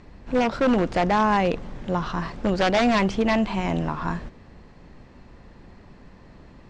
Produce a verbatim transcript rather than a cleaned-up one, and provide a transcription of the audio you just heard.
เราคือหนูจะได้เหรอคะหนูจะได้งานที่นั่นแทนเหรอคะ